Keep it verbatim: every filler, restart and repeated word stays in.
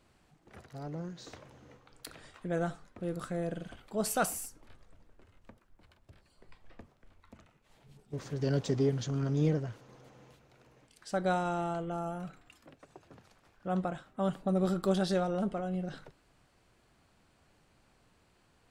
Ganas. Es verdad, voy a coger cosas. Uf, es de noche, tío, no se ve una mierda. Saca la lámpara. Vamos, cuando coge cosas se va la lámpara a la mierda.